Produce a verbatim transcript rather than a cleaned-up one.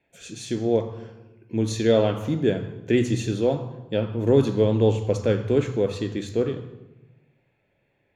всего мультсериала «Амфибия», третий сезон. Я, вроде бы он должен поставить точку во всей этой истории.